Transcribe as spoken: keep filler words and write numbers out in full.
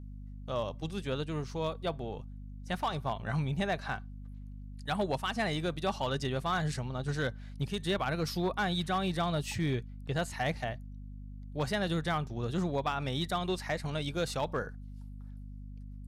呃，不自觉的就是说，要不先放一放，然后明天再看。然后我发现了一个比较好的解决方案是什么呢？就是你可以直接把这个书按一章一章的去给它裁开。我现在就是这样读的，就是我把每一章都裁成了一个小本儿，